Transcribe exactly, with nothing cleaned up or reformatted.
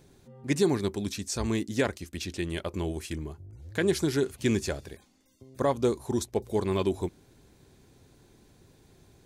Где можно получить самые яркие впечатления от нового фильма? Конечно же, в кинотеатре. Правда, хруст попкорна над ухом